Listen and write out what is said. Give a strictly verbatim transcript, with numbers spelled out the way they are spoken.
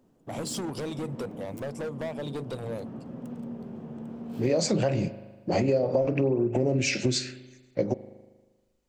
بحسه غالي جدا، يعني النايت لايف بقى غالي جدا هناك. هي اصلا غاليه، ما هي برضو الجونه مش رخيصه.